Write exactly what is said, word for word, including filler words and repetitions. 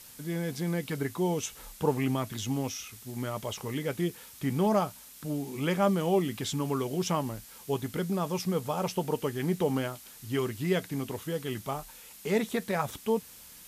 Έτσι είναι κεντρικός προβληματισμός που με απασχολεί, γιατί την ώρα που λέγαμε όλοι και συνομολογούσαμε ότι πρέπει να δώσουμε βάρος στον πρωτογενή τομέα, γεωργία, κτηνοτροφία κλπ, έρχεται αυτό